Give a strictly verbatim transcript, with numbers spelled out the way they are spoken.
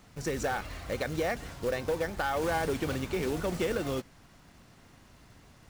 Caesar hãy cảnh giác, cô đang cố gắng tạo ra được cho mình những cái hiệu ứng khống chế là người